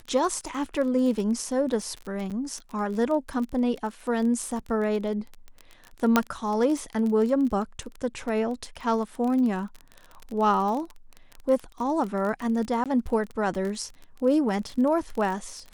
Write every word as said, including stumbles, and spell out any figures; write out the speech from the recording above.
Just after leaving Soda Springs, our little company of friends separated. The Macaulays and William Buck took the trail to California, while, with Oliver and the Davenport brothers, we went northwest.